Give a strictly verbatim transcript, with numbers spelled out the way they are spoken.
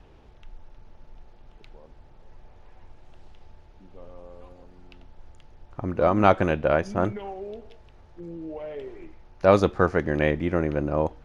I'm I'm not gonna die, son. No way. That was a perfect grenade. You don't even know.